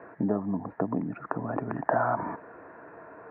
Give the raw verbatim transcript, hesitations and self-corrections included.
Давно мы с тобой не разговаривали, да.